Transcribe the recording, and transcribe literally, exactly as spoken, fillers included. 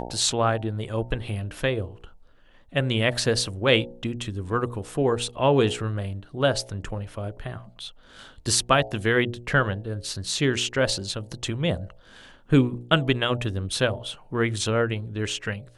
to slide in the open hand failed, and the excess of weight due to the vertical force always remained less than twenty-five pounds, despite the very determined and sincere stresses of the two men, who, unbeknown to themselves, were exerting their strength